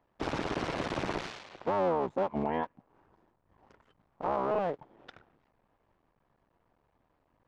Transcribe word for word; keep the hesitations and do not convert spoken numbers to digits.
Oh, something went. All right.